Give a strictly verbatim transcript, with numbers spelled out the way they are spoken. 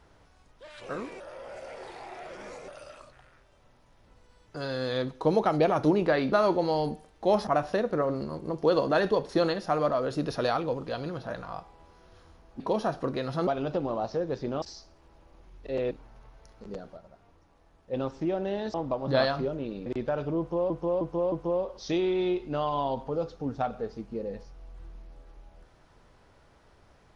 Eh, ¿Cómo cambiar la túnica? Y he dado como cosas para hacer, pero no, no puedo. Dale tu opciones, Álvaro, a ver si te sale algo, porque a mí no me sale nada. Cosas, porque nos han... Vale, no te muevas, ¿eh? Que si no... Eh... En opciones, vamos ya, a la opción y editar grupo, grupo, grupo, grupo. Sí, no, puedo expulsarte si quieres.